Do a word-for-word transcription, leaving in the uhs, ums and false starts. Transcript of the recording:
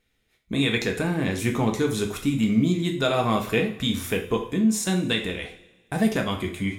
Mais avec le temps, ce vieux compte-là vous a coûté des milliers de dollars en frais, puis vous ne faites pas une scène d'intérêt. Avec la banque Q,